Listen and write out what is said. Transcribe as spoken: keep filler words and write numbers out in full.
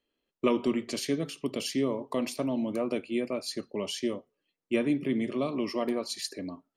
L'autorització d'explotació consta en el model de guia de circulació i ha d'imprimir-la l'usuari del sistema.